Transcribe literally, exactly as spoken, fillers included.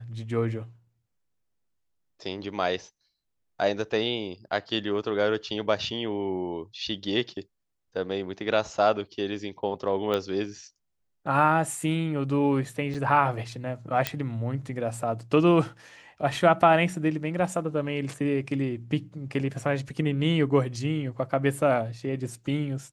de Jojo. Sim, demais. Ainda tem aquele outro garotinho baixinho, o Shigeki, também muito engraçado, que eles encontram algumas vezes. Ah, sim, o do Stand Harvest, né? Eu acho ele muito engraçado. Todo. Eu acho a aparência dele bem engraçada também. Ele ser aquele, pe- aquele personagem pequenininho, gordinho, com a cabeça cheia de espinhos.